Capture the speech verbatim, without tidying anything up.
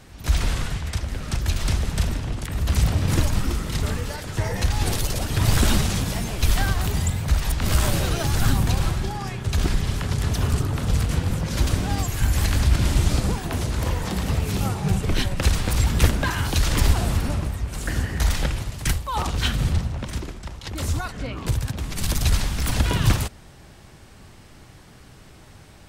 Disrupting.